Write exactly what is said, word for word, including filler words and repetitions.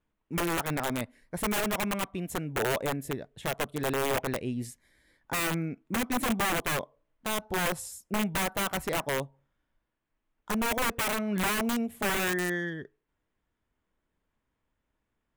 malalaki na kami. Kasi meron ako mga pinsan buo, and shoutout kila Leo, kila Ace. Um, mga pinsan buo ko to. Tapos, nung bata kasi ako, ano ako eh, parang longing for